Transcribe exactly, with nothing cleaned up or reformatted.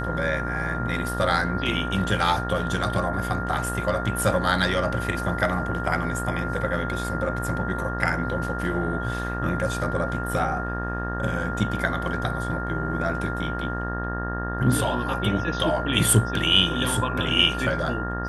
bene nei ristoranti, sì. Il gelato, il gelato a Roma è fantastico, la pizza romana io la preferisco anche alla napoletana onestamente, perché a me piace sempre la pizza un po' più croccante, un po' più, non mi piace tanto la pizza eh, tipica napoletana, sono più da altri tipi, insomma tutto, i supplì, i supplì, cioè da...